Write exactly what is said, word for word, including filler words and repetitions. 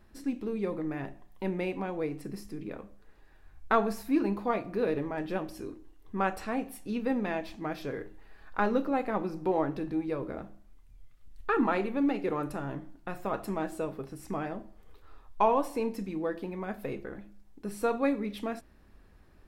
blue yoga mat and made my way to the studio. I was feeling quite good in my jumpsuit. My tights even matched my shirt. I looked like I was born to do yoga. I might even make it on time, I thought to myself with a smile. All seemed to be working in my favor. The subway reached my